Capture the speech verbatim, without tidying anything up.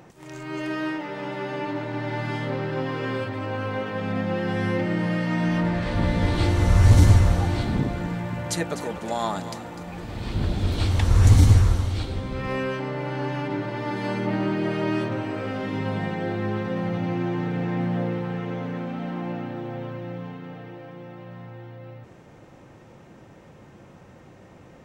Typical blonde.